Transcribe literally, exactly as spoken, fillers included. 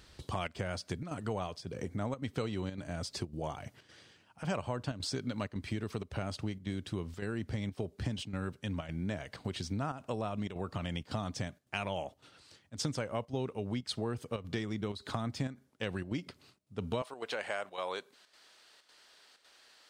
podcast did not go out today. Now, let me fill you in as to why. I've had a hard time sitting at my computer for the past week due to a very painful pinched nerve in my neck, which has not allowed me to work on any content at all. And since I upload a week's worth of Daily Dose content every week, the buffer which I had, well, it